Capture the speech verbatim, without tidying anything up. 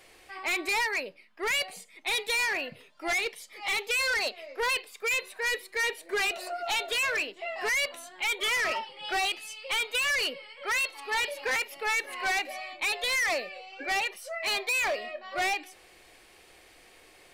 and dairy. Grapes and dairy. Grapes and dairy. Grapes, grapes, grapes, grapes, grapes and dairy. Grapes and dairy. Grapes and dairy. Grapes, grapes, grapes, grapes, grapes and dairy. Grapes and dairy. Grapes.